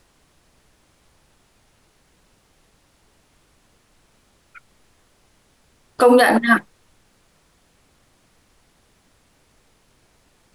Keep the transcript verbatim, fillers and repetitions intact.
Công nhận nha.